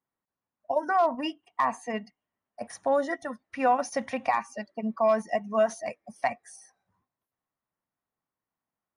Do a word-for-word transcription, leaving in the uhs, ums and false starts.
Although a weak acid, exposure to pure citric acid can cause adverse effects.